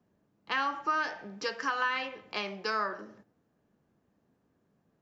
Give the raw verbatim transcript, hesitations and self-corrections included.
Alfred, Jacalyn, and Derl.